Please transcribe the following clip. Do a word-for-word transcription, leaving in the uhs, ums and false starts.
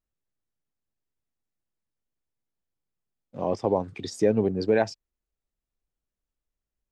اه طبعا كريستيانو بالنسبه لي احسن.